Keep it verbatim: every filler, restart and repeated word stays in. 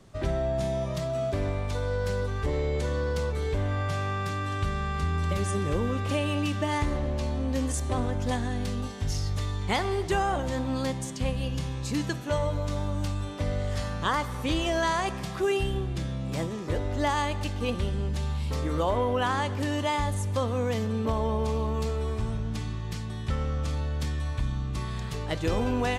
There's an old Ceilidh band in the spotlight, and darling, let's take to the floor. I feel like a queen, you look like a king. You're all I could ask for and more. I don't wear